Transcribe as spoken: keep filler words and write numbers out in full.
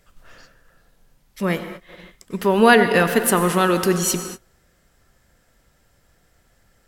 Ouais. Pour moi, l- en fait, ça rejoint l'autodiscipline.